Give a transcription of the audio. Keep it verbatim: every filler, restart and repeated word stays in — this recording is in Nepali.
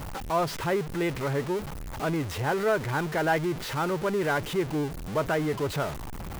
अस्थायी प्लेट रहेको अनि झ्याल र घामका लागि छानो पनि राखिएको बताइएको छ।